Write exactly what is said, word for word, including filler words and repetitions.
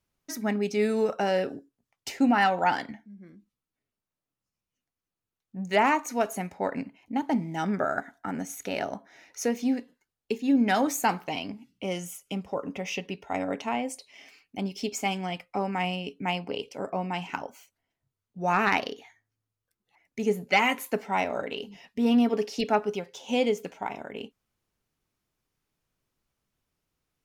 when we do a two mile run. Mm-hmm. That's what's important, not the number on the scale. So if you if you know something is important or should be prioritized, and you keep saying like, oh, my my weight or oh, my health, why? Because that's the priority. Being able to keep up with your kid is the priority.